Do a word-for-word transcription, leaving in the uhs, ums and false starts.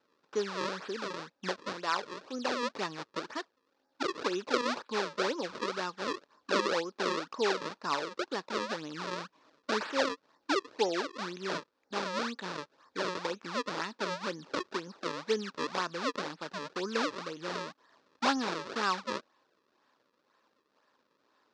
Chân nhân sử đồ một hòn đạo phương đông tràn ngập thử thách. Đức Thủy Quân cùng với một sự bao vốn đội bộ từ khu của cậu rất là công vào ngày nay. Ngày xưa, Đức Vũ Nhị Lực đang nâng cầu là để diễn tả tình hình phát triển phồn vinh của ba bến cảng và thành phố lớn ở Đài Loan. Ba ngày sau,